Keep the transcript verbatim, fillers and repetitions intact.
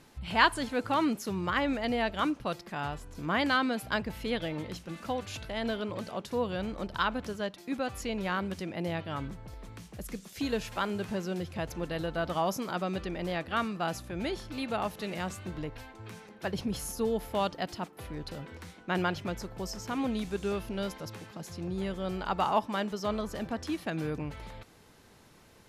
Herzlich willkommen zu meinem Enneagramm-Podcast. Mein Name ist Anke Fehring. Ich bin Coach, Trainerin und Autorin und arbeite seit über zehn Jahren mit dem Enneagramm. Es gibt viele spannende Persönlichkeitsmodelle da draußen, aber mit dem Enneagramm war es für mich Liebe auf den ersten Blick, weil ich mich sofort ertappt fühlte. Mein manchmal zu großes Harmoniebedürfnis, das Prokrastinieren, aber auch mein besonderes Empathievermögen.